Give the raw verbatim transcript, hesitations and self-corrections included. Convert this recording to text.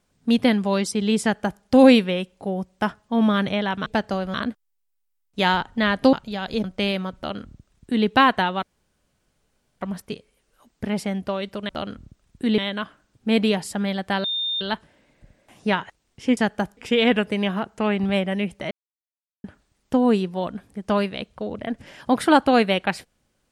miten voisi lisätä toiveikkuutta omaan elämään epätoivaan. Ja nämä to- ja ihan teemat on ylipäätään varmasti presentoituneet on ylimeena mediassa meillä tällä. Ja sisättäksi ehdotin ja toin meidän yhteisen toivon ja toiveikkuuden. Onko sulla toiveikas